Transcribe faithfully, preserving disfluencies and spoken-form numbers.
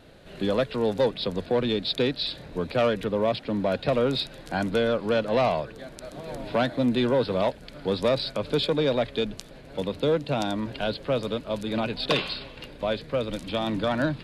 The electoral votes of the forty-eight states were carried to the rostrum by tellers and there read aloud. Franklin D. Roosevelt was thus officially elected for the third time as President of the United States. Vice President John Garner